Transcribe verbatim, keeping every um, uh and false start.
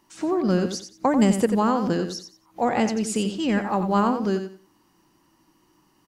for loops, or nested while loops, or as we see here, a while loop.